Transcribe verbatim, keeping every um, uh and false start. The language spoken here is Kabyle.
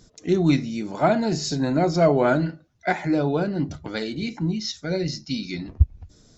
I wid yebɣan ad slen aẓawan aḥlawan n teqbaylit n yisefrayztigen.